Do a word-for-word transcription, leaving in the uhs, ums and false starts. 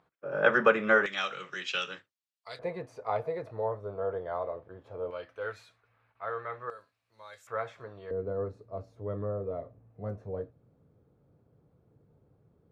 Uh, everybody nerding out over each other. I think it's I think it's more of the nerding out over each other. Like there's, I remember my freshman year there was a swimmer that went to like